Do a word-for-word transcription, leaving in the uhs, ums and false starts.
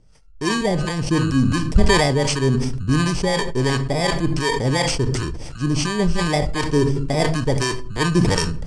এই রাজবংশের দুই বিখ্যাত রাজা ছিলেন বিম্বিসার এবং তার পুত্র অজাতশত্রু, যিনি সিংহাসন লাভ করতে তার পিতাকে বন্দী করেন।